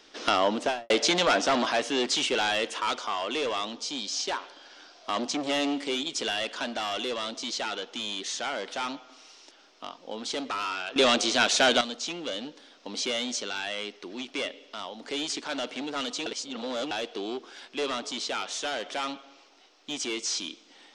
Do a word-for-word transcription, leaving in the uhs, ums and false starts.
啊，我们在今天晚上，我们还是继续来查考《列王纪下》。啊，我们今天可以一起来看到《列王纪下》的第十二章。啊，我们先把《列王纪下》十二章的经文，我们先一起来读一遍。啊，我们可以一起看到屏幕上的经文，我们来读《列王纪下》十二章一节起。